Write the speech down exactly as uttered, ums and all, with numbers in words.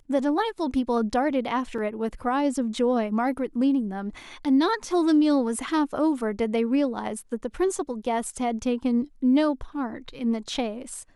The delightful people darted after it with cries of joy, Margaret leading them, and not till the meal was half over did they realize that the principal guests had taken no part in the chase.